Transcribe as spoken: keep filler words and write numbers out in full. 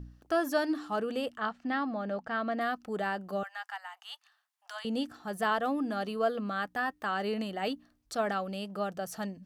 भक्तजनहरूले आफ्ना मनोकामना पुरा गर्नका लागि दैनिक हजारौँ नरिवल माता तारिणीलाई चढाउने गर्दछन्।